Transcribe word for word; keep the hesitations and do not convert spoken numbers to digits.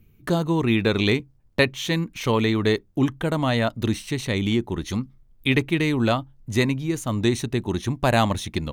Chicago റീഡറിലെ Ted ഷെൻഷോലെയുടെ ഉത്കടമായ ദൃശ്യശൈലിയെക്കുറിച്ചും ഇടയ്ക്കിടെയുള്ള ജനകീയ സന്ദേശത്തെക്കുറിച്ചും പരാമർശിക്കുന്നു.